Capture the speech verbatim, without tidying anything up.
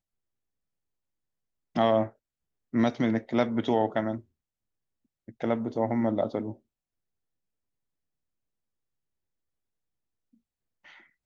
اه، مات من الكلاب بتوعه كمان. الكلاب بتوعه هم اللي قتلوه.